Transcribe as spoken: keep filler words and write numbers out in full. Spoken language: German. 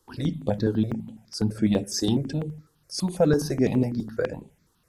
Litbatterien sind für Jahrzehnte zuverlässige Energiequellen.